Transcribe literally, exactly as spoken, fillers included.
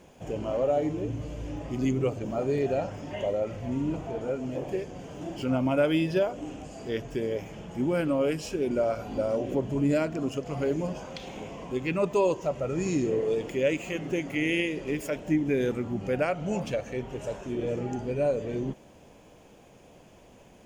Tema braille y libros de madera para los niños, que realmente es una maravilla. Este, y bueno, es la, la oportunidad que nosotros vemos de que no todo está perdido, de que hay gente que es factible de recuperar, mucha gente es factible de recuperar. De